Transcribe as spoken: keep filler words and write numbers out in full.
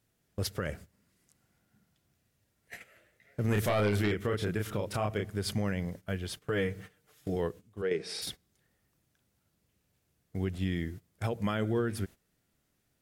Let's pray. Heavenly Father, as we approach a difficult topic this morning, I just pray for grace. Would you help my words?